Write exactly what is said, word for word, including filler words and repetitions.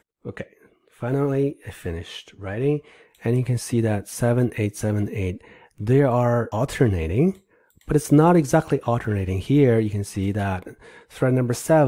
Okay, finally I finished writing, and you can see that seven, eight, seven, eight, they are alternating, but it's not exactly alternating. Here you can see that thread number seven